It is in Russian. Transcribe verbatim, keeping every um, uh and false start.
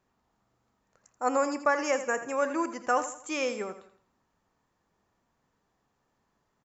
оно не полезно от него люди толстеют